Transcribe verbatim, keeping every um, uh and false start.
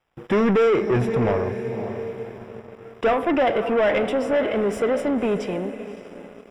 Due date is tomorrow. Don't forget, if you are interested in the Citizen B team,